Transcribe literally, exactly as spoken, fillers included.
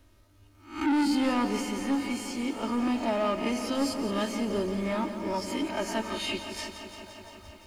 Plusieurs de ses officiers remettent alors Bessos aux Macédoniens, lancés à sa poursuite.